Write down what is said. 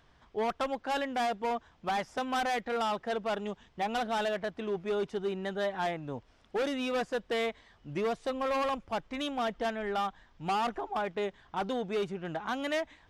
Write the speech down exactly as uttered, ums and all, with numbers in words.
ഓട്ടമുക്കാലുണ്ടായപ്പോൾ വയസ്സന്മാരായിട്ടുള്ള ആൾക്കാർ പറഞ്ഞു ഞങ്ങൾ കാലഘട്ടത്തിൽ ഉപയോഗിച്ചത് ഇന്നത് ആയിരുന്നു. ഒരു ദിവസത്തെ ദിവസങ്ങളോളം പട്ടിണി മാറ്റാനുള്ള മാർഗമായിട്ട് അത് ഉപയോഗിച്ചിട്ടുണ്ട്. അങ്ങനെ